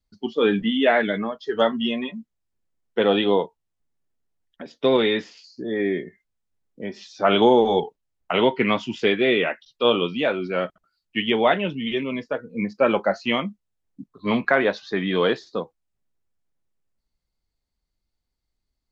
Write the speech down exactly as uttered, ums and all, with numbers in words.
transcurso del día, en la noche, van, vienen, pero digo, esto es, eh, es algo, algo que no sucede aquí todos los días. O sea, yo llevo años viviendo en esta, en esta locación, pues nunca había sucedido esto.